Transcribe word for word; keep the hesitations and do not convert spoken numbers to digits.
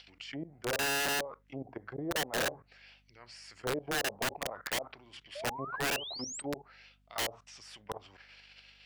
случай да интегрираме да, свежа работна ръка, трудоспособни хора, които а, с образование